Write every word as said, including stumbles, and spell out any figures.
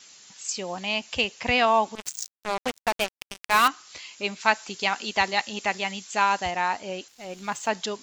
che creò questo, questa tecnica, e infatti chiam- italia- italianizzata era eh, eh, il massaggio